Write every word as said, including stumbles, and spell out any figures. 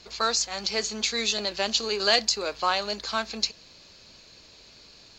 First, and his intrusion eventually led to a violent confrontation.